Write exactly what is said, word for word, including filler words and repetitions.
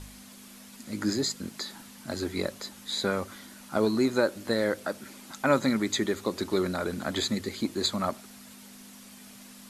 existent as of yet. So I will leave that there. I, I don't think it'll be too difficult to glue a nut in. I just need to heat this one up